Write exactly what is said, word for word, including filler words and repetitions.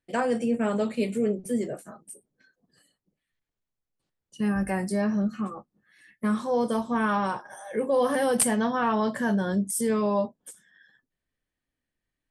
到一个地方都可以住你自己的房子，这样感觉很好。然后的话，如果我很有钱的话，我可能就